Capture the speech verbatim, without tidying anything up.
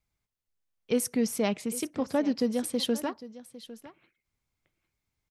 Est-ce que c'est accessible pour toi de te dire ces choses-là ?